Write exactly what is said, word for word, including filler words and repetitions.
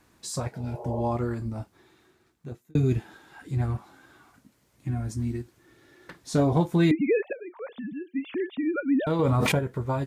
cycle out the water and the the food, you know, you know, as needed. So hopefully, if you guys have any questions, just be sure to let me know, and I'll try to provide